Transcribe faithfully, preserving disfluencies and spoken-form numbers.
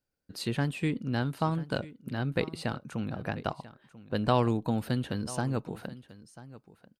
岐山区南方的南北向重要干道，本道路共分成三个部分。